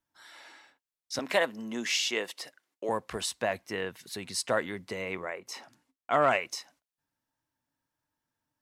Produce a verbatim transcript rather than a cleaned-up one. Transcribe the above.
some kind of new shift or perspective so you can start your day right. All right.